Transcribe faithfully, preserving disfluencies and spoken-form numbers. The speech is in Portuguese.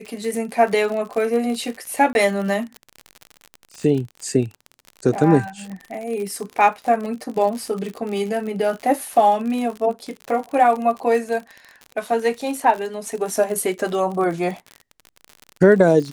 que desencadeia alguma coisa e a gente fica sabendo, né? Sim, sim. Exatamente. Ah, é isso. O papo tá muito bom sobre comida. Me deu até fome. Eu vou aqui procurar alguma coisa pra fazer. Quem sabe eu não sigo a sua receita do hambúrguer. Verdade.